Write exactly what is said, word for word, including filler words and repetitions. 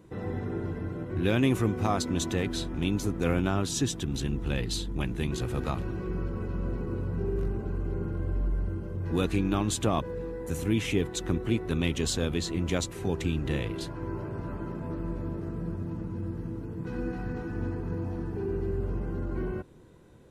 Learning from past mistakes means that there are now systems in place when things are forgotten. Working non-stop, the three shifts complete the major service in just fourteen days.